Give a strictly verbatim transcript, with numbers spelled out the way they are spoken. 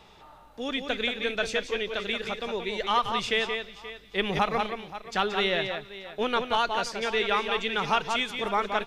पूरी तकरीर के अंदर शेर कोई तकरीर खत्म हो गई। आखिरी शेर ए मुहर्रम चल रही है, उन्हें पाक हस्तियां दे याम में जिन्हें हर चीज कुर्बान कर